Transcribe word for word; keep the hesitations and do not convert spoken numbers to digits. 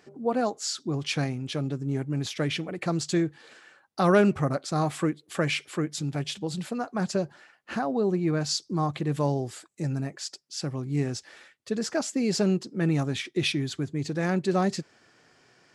What else will change under the new administration when it comes to our own products, our fruit, fresh fruits and vegetables? And from that matter, how will the U S market evolve in the next several years? To discuss these and many other sh- issues with me today, I'm delighted